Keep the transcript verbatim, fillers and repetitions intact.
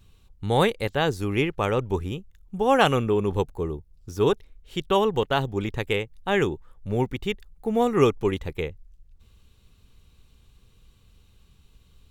মই এটা জুৰিৰ পাৰত বহি বৰ আনন্দ অনুভৱ কৰোঁ য'ত শীতল বতাহ বলি থাকে আৰু মোৰ পিঠিত কোমল ৰ'দ পৰি থাকে।